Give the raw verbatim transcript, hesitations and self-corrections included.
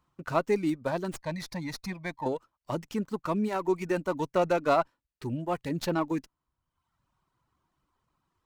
ಖಾತೆಲಿ ಬ್ಯಾಲೆನ್ಸ್ ಕನಿಷ್ಠ ಎಷ್ಟಿರ್ಬೇಕೋ ಅದ್ಕಿಂತ್ಲೂ ಕಮ್ಮಿ ಆಗೋಗಿದೆ ಅಂತ ಗೊತ್ತಾದಾಗ ತುಂಬಾ ಟೆನ್ಷನ್ ಆಗೋಯ್ತು.